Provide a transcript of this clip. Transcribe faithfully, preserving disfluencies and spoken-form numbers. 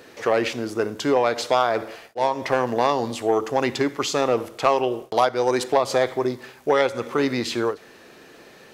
Is that in two oh X five, long-term loans were twenty-two percent of total liabilities plus equity, whereas in the previous year